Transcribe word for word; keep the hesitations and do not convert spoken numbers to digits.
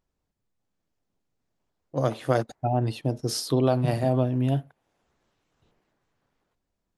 Boah, ich weiß gar nicht mehr, das ist so lange her bei mir.